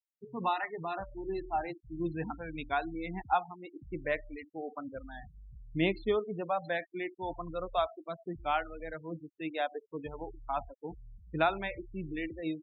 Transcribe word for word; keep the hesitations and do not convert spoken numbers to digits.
एक सौ बारह के बारह पूरे सारे स्क्रूज यहाँ पे निकाल लिए हैं। अब हमें इसकी बैक प्लेट को ओपन करना है। मेक श्योर कि जब आप बैक प्लेट को ओपन करो तो आपके पास कोई कार्ड वगैरह हो जिससे कि आप इसको जो है वो उठा सको। फिलहाल मैं इसी ब्लेड का यूज